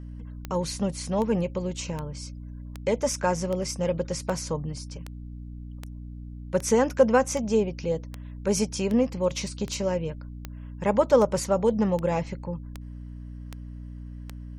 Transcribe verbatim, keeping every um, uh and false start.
А уснуть снова не получалось. Это сказывалось на работоспособности. Пациентка двадцать девять лет, позитивный творческий человек. Работала по свободному графику.